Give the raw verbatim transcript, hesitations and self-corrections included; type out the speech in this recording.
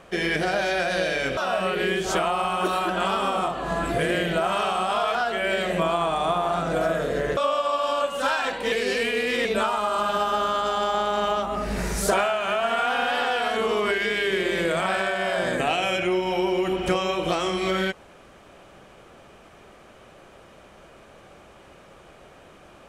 है परेशाना हिला के मारे तो सकीना सैर हुई है न रूठो गम